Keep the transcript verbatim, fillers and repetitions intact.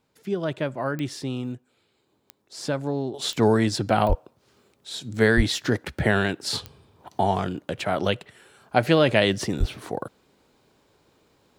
feel like I've already seen several stories about very strict parents on a child. Like, I feel like I had seen this before.